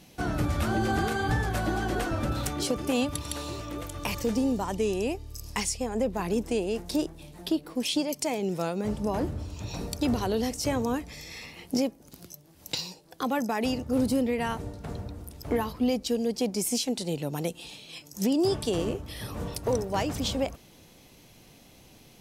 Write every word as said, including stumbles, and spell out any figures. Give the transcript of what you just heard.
সত্যি এতদিন বাদে আজকে আমাদের বাড়িতে কি কি খুশির একটা এনভায়রনমেন্ট বল, কি ভালো লাগছে আমার যে আমার বাড়ির গুরুজনেরা রাহুলের জন্য যে ডিসিশনটা নিল, মানে ভিনিকে ওর ওয়াইফ হিসেবে